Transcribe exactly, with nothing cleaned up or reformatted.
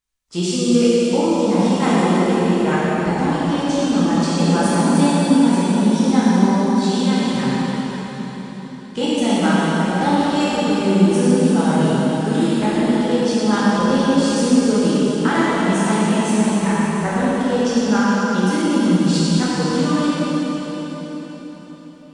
地震で大きな被害を受けていた畳系地区の町ではさんぜんにんが全員避難を強いられた。現在は畳渓谷という湖があり、古い畳系地は湖底に沈んでおり、新たに再建された畳系地が湖の西ひゃくごキロメートル。